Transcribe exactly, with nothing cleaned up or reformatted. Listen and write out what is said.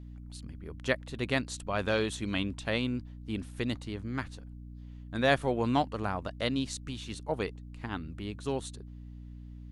This may be objected against by those who maintain the infinity of matter, and therefore will not allow that any species of it can be exhausted.